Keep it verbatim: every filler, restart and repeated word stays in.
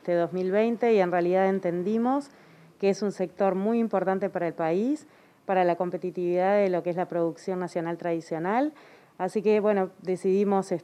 Este dos mil veinte y en realidad entendimos que es un sector muy importante para el país, para la competitividad de lo que es la producción nacional tradicional. Así que, bueno, decidimos